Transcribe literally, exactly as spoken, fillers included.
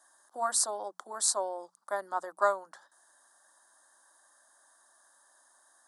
Poor soul, poor soul, grandmother groaned.